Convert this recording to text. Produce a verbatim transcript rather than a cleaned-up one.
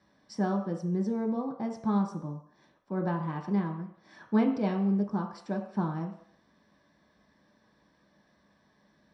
self as miserable as possible for about half an hour, went down when the clock struck five,